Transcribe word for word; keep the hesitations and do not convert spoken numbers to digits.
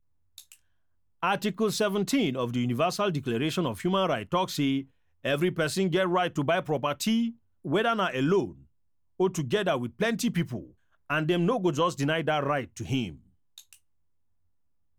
Article seventeen of the Universal Declaration of Human Rights talks say every person get right to buy property, whether na alone or together with plenty people, and them no go just deny that right to him.